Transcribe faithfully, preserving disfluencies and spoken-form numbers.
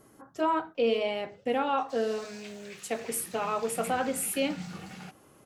E però ehm, c'è questa, questa sala de sé